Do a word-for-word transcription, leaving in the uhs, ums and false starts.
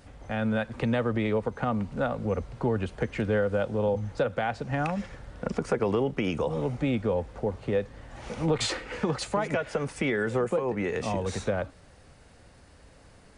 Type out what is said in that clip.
and that can never be overcome. Oh, what a gorgeous picture there of that little, is that a basset hound? That looks like a little beagle. A little beagle, poor kid. It looks, it looks frightening. He's got some fears or but, phobia issues. Oh, look at that.